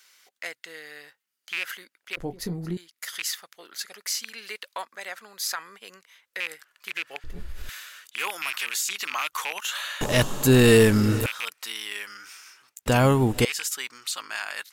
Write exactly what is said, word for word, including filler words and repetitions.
at øh, de her fly bliver brugt til mulige krigsforbrydelser. Kan du ikke sige lidt om, hvad det er for nogle sammenhæng, øh, de bliver brugt i? Jo, man kan vel sige det meget kort. At øh, hvad hedder det, øh, der er jo Gazastriben, som er et